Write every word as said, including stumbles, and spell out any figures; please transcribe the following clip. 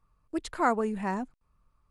Which car will you have?